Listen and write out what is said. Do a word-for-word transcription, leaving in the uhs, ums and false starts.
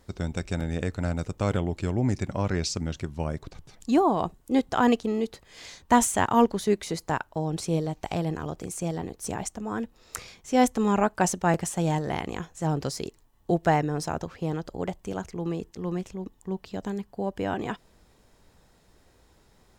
työntekijänä, niin eikö näin näitä taidelukio Lumitin arjessa myöskin vaikutat? Joo, nyt ainakin nyt tässä alkusyksystä on siellä, että eilen aloitin siellä nyt sijaistamaan, sijaistamaan rakkaassa paikassa jälleen, ja se on tosi upea. Me on saatu hienot uudet tilat, Lumit, lumit lu, lukio tänne Kuopioon, ja